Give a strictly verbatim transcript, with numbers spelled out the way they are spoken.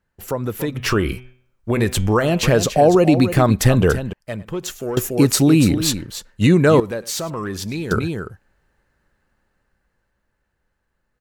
from the fig tree, when its branch has already become tender and puts forth its leaves, you know that summer is near.